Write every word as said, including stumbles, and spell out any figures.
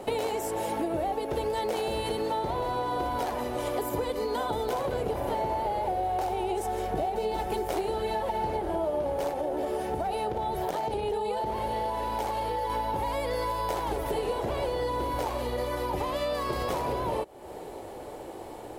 You're everything I need and more. It's written all over your face. Baby, I can feel your halo. Pray it won't fade. Oh, your halo, halo. I see your halo, halo.